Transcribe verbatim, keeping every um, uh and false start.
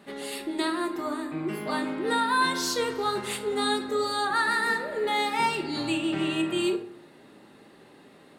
那段欢乐时光，那段美丽的